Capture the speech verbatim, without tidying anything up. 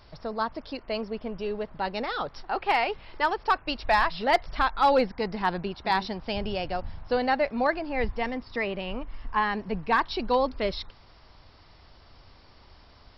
So lots of cute things we can do with bugging out. Okay, now let's talk beach bash. Let's talk, always good to have a beach bash mm-hmm. in San Diego. So another, Morgan here is demonstrating um, the gotcha goldfish